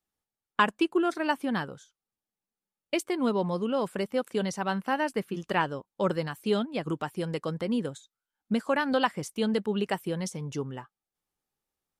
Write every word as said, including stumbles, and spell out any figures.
Artículos relacionados. Este nuevo módulo ofrece opciones avanzadas de filtrado, ordenación y agrupación de contenidos, mejorando la gestión de publicaciones en Joomla.